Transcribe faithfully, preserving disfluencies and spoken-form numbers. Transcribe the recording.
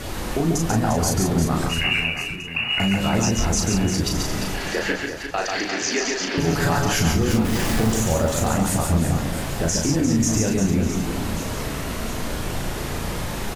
und eine Ausbildung machen. Eine Reisepass benötigt. Der Flip artikelisiert die bürokratischen Hürden und fordert Vereinfachungen. Das Innenministerium